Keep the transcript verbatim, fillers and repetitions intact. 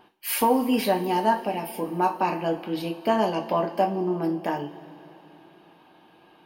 Fou dissenyada per a formar part del projecte de la Porta Monumental.